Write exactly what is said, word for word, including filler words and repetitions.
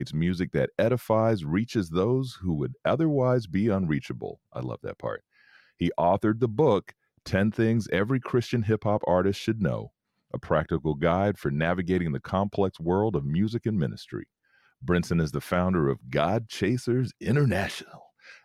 It's music that edifies, reaches those who would otherwise be unreachable. I love that part. He authored the book, ten Things Every Christian Hip-Hop Artist Should Know, a practical guide for navigating the complex world of music and ministry. Brinson is the founder of God Chasers International,